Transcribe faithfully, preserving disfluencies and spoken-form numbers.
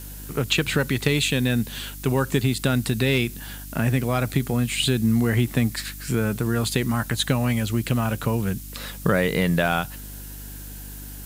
of Chip's reputation and the work that he's done to date, I think a lot of people are interested in where he thinks the, the real estate market's going as we come out of COVID. Right, and uh,